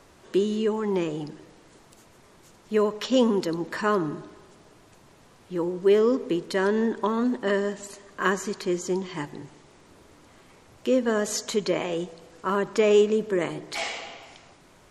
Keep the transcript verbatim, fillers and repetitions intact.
be your name. Your kingdom come. Your will be done on earth as it is in heaven. Give us today our daily bread.